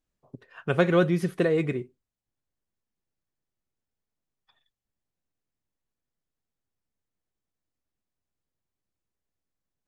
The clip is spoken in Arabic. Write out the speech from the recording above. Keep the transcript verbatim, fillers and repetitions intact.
انا فاكر الواد يوسف طلع يجري.